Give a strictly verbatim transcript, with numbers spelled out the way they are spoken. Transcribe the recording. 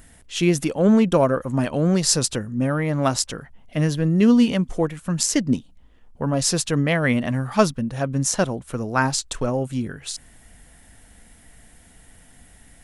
She is the only daughter of my only sister, Marion Lester, and has been newly imported from Sydney, where my sister Marion and her husband have been settled for the last twelve years.